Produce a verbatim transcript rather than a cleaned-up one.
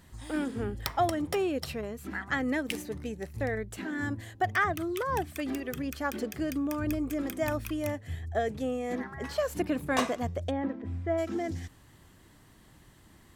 Mm-hmm. Oh, and Beatrice, I know this would be the third time, but I'd love for you to reach out to Good Morning Demodelphia again, just to confirm that at the end of the segment,